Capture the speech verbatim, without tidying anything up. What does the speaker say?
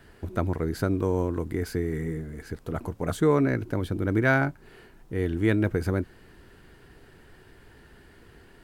Estamos revisando lo que es eh, cierto, las corporaciones, le estamos echando una mirada. El viernes precisamente